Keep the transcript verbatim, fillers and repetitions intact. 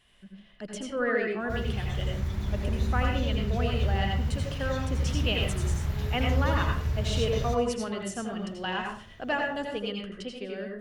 a temporary army captain, a confiding and buoyant lad who took Carol to tea dances and laughed as she had always wanted someone to laugh about nothing in particular.